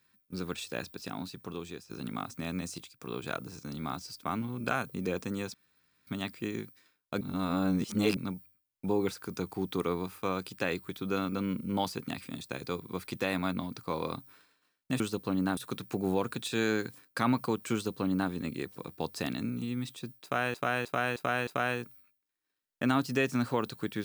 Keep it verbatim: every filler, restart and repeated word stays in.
завърши тази специалност и продължи да се занимава с нея. Не всички продължават да се занимават с това, но да, идеята ни е сме някакви не на българската култура в а, Китай, които да, да носят някакви неща. И то в Китай има едно такова не чужда планина, като поговорка, че камъка от чужда планина винаги е по-ценен и мисля, че това е, това е, това е, това е, това е една от идеите на хората, които